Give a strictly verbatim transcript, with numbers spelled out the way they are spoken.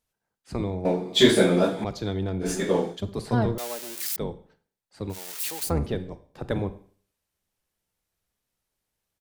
その中世のな街並みなんですけど、ちょっと外側に行くと、その共産圏の建物